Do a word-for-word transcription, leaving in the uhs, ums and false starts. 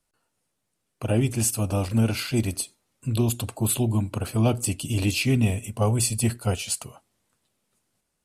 Правительства должны расширить доступ к услугам профилактики и лечения и повысить их качество.